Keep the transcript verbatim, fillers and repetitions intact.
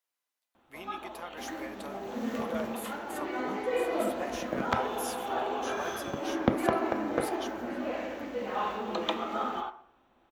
Wenige Tage später wurde ein Flugverbot für Flash Airlines von den schweizerischen Luftraum ausgesprochen.